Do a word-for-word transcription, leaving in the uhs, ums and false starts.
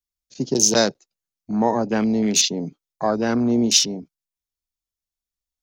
حرفی که زد ما آدم نمیشیم آدم نمیشیم